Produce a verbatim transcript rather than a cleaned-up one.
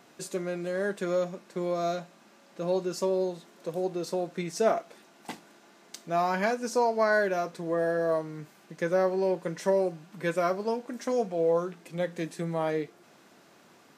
system in there to uh, to uh, to hold this whole to hold this whole piece up. Now I had this all wired out to where um because I have a little control because I have a little control board connected to my